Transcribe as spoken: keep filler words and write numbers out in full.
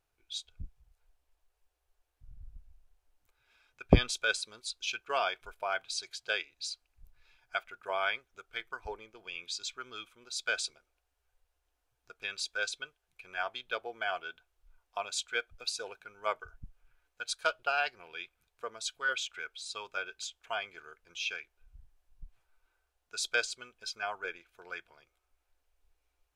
used. The pen specimens should dry for five to six days. After drying, the paper holding the wings is removed from the specimen. The pen specimen can now be double mounted on a strip of silicone rubber that's cut diagonally from a square strip so that it's triangular in shape. The specimen is now ready for labeling.